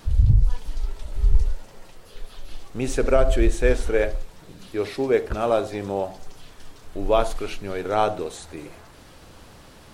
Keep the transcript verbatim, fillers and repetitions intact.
Mi se, braćo i sestre, još uvek nalazimo u vaskršnjoj radosti.